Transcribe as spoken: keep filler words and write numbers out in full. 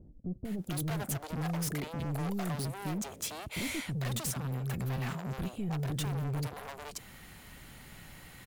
Rozprávať sa budeme o screeningu rozvoja detí. Prečo sa o ňom tak veľa hovorí a prečo o ňom budeme hovoriť